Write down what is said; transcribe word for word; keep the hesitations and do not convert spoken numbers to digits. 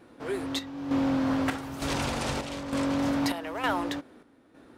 Route. Turn around.